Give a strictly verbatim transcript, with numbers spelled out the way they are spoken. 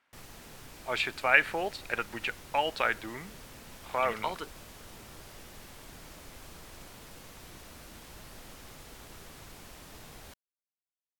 Als je twijfelt, en dat moet je altijd doen, gewoon... Je altijd...